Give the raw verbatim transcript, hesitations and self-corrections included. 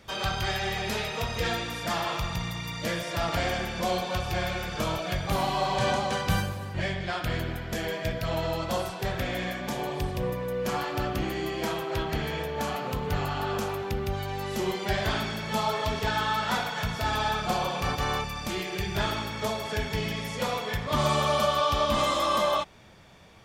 La fe y confianza es saber cómo hacerlo mejor. En la mente de todos tenemos cada día una meta a lograr, superando lo ya alcanzado y brindando un servicio mejor.